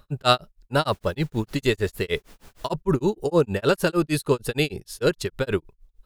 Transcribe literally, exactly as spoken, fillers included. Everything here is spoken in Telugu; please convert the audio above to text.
అంతా నా పని పూర్తి చేసేస్తే, అప్పుడు ఓ నెల సెలవు తీసుకోవచ్చని సార్ చెప్పారు.